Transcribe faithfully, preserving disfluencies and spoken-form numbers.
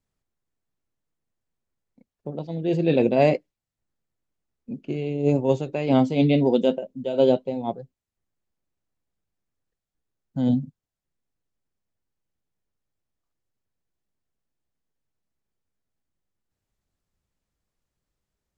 थोड़ा सा मुझे इसलिए लग रहा है कि हो सकता है यहाँ से इंडियन बहुत ज्यादा ज्यादा जाते हैं वहाँ पे। हम्म।